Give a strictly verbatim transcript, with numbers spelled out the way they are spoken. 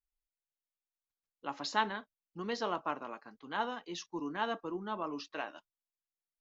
La façana, només a la part de la cantonada, és coronada per una balustrada.